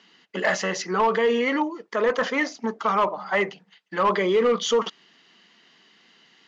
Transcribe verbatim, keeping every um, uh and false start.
الاساسي اللي هو جاي له التلاتة فيز من الكهرباء عادي، اللي هو جاي له السورس